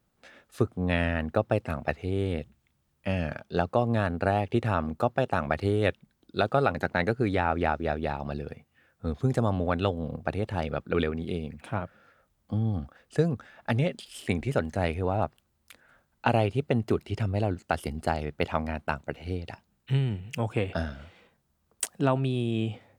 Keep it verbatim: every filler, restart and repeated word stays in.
ฝึกงานก็ไปต่างประเทศอาแล้วก็งานแรกที่ทำก็ไปต่างประเทศ แล้วก็หลังจากนั้นก็คือยาวๆๆๆมาเลยเออเพิ่งจะมาม้วนลงประเทศไทยแบบเร็วๆนี้เองครับอืมซึ่งอันเนี้ยสิ่งที่สนใจคือว่าแบบอะไรที่เป็นจุดที่ทำให้เราตัดสินใจไปทำงานต่างประเทศอะอืมโอเคอาเรามี